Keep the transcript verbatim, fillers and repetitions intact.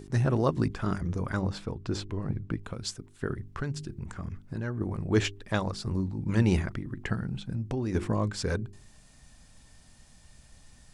They had a lovely time, though Alice felt disappointed because the fairy prince didn't come, and everyone wished Alice and Lulu many happy returns, and Bully the Frog said,